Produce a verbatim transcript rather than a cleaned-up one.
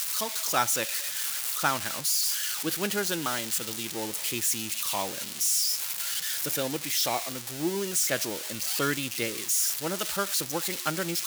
cult classic Clown House, with Winters in mind for the lead role of Casey Collins. The film would be shot on a grueling schedule in thirty days, one of the perks of working underneath